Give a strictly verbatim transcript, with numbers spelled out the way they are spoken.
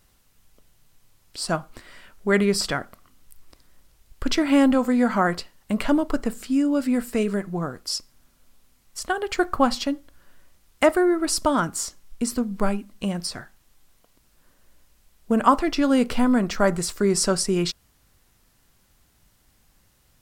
So, where do you start? Put your hand over your heart and come up with a few of your favorite words. It's not a trick question. Every response is the right answer. When author Julia Cameron tried this free association,